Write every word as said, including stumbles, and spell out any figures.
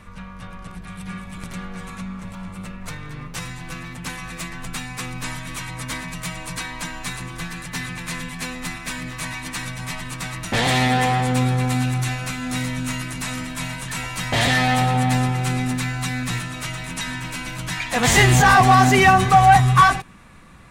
Ever since I was a young boy, I